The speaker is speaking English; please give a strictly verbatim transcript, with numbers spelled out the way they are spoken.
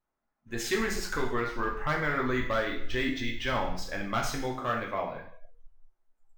The series' covers were primarily by J G Jones and Massimo Carnevale.